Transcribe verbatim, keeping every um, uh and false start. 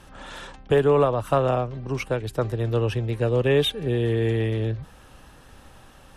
pero la bajada brusca que están teniendo los indicadores eh,